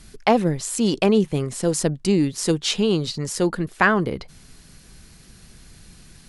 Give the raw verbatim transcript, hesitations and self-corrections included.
ever see anything so subdued, so changed, and so confounded.